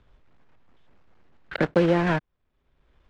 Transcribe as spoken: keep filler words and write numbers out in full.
ก็บ่ยาก